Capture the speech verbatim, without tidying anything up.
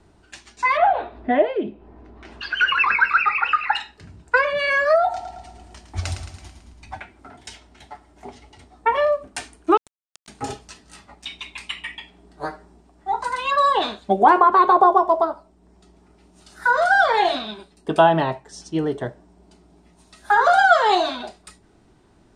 Hey! Goodbye, Max. See you later.